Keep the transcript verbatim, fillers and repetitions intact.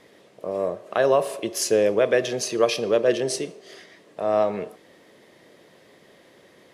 Uh, I L O F, it's a web agency, Russian web agency. Um,